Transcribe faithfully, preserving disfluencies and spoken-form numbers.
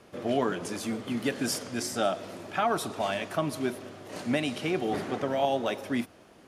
Boards is you, you get this, this uh, power supply, and it comes with many cables, but they're all like three